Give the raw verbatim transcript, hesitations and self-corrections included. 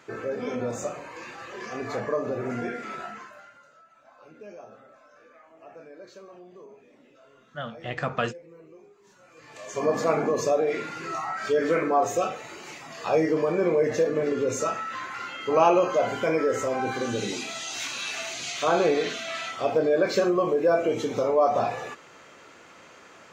ప్రయత్నం చేస్తా అని చెప్పడం జరిగింది. అంతేకాదు అతని ఎలక్షన్ల ముందు సంవత్సరానికి ఒకసారి చైర్మన్ మారుస్తా, ఐదు మందిని వైస్ చైర్మన్లు చేస్తా, కులాలకు అతీతంగా చేస్తామని చెప్పడం జరిగింది. కానీ అతని ఎలక్షన్లో మెజార్టీ వచ్చిన తర్వాత